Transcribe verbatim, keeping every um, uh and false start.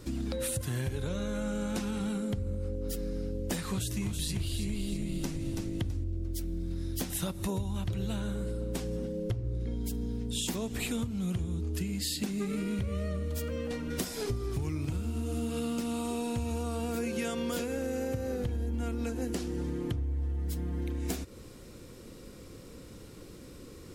Φτερά έχω στη ψυχή, θα πω απλά σ' όποιον ρωτήσει. Πολλά για μένα λέει.